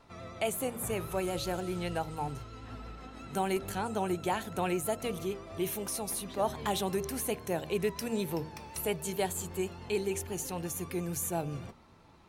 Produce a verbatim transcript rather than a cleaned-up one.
S N C F Voyageurs Ligne Normande. Dans les trains, dans les gares, dans les ateliers, les fonctions support, agents de tout secteur et de tout niveau. Cette diversité est l'expression de ce que nous sommes.